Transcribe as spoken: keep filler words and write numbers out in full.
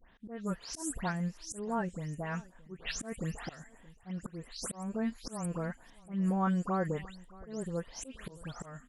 There was sometimes a light in them which frightened her, and grew stronger and stronger, and more unguarded, till it was hateful to her.